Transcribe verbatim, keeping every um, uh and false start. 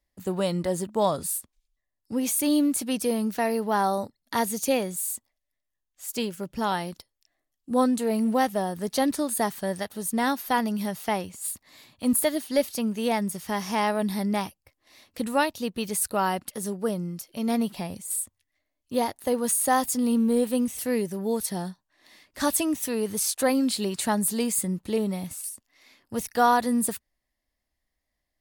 the wind as it was. "We seem to be doing very well as it is," Steve replied, wondering whether the gentle zephyr that was now fanning her face, instead of lifting the ends of her hair on her neck, could rightly be described as a wind in any case. Yet they were certainly moving through the water, cutting through the strangely translucent blueness, with gardens of